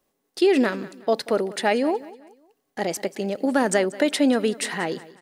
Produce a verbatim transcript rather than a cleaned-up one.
Tiež nám odporúčajú, respektíve uvádzajú pečeňový čaj.